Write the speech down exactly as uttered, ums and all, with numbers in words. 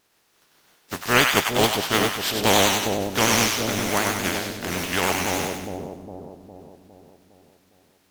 The break of all the beautiful guns and wagons and yellow.